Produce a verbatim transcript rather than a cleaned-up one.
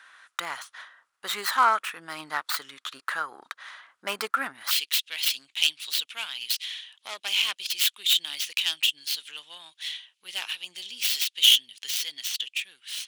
death, but whose heart remained absolutely cold, made a grimace expressing painful surprise, while by habit he scrutinized the countenance of Laurent without having the least suspicion of the sinister truth.